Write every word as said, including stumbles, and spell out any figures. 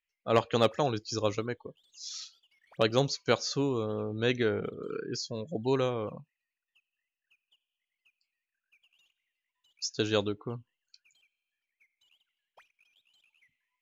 Alors qu'il y en a plein, on l'utilisera jamais, quoi. Par exemple, ce perso, euh, Meg euh, et son robot, là... Euh... Stagiaire de quoi?